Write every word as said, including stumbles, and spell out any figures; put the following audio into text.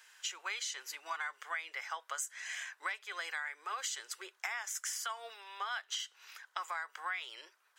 situations. We want our brain to help us regulate our emotions. We ask so much of our brain